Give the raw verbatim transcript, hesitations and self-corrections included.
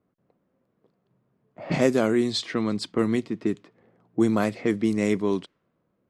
Had our instruments permitted it, we might have been able